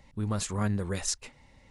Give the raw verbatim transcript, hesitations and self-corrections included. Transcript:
We must run the risk.